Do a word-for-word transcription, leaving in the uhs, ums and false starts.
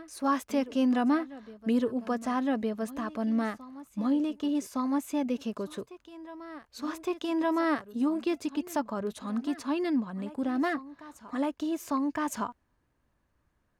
स्वास्थ्य केन्द्रमा मेरो उपचार र व्यवस्थापनमा मैले केही समस्या देखेको छु। स्वास्थ्य केन्द्रमा योग्य चिकित्सकहरू छन् कि छैनन् भन्ने कुरामा मलाई केही शङ्का छ।